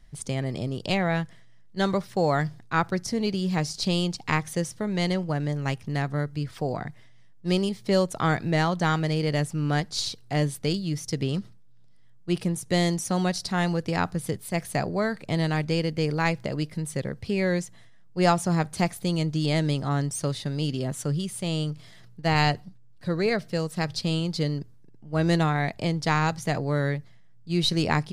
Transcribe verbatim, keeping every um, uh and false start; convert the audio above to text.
stand in any era. Number four, opportunity has changed access for men and women like never before. Many fields aren't male-dominated as much as they used to be. We can spend so much time with the opposite sex at work and in our day-to-day life that we consider peers. We also have texting and DMing on social media. So he's saying that career fields have changed and women are in jobs that were usually occupied